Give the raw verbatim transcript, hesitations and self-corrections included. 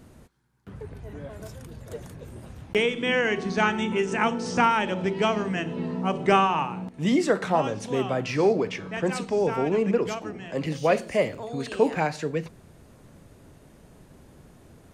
Gay marriage is on the is outside of the government of God. These are comments made by Joel Witcher, principal of Olean Middle School, and his wife Pam, who is co-pastor with